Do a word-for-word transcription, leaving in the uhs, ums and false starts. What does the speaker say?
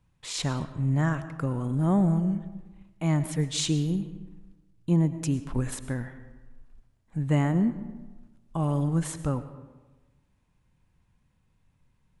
"Shalt not go alone," answered she, in a deep whisper. Then all was spoke.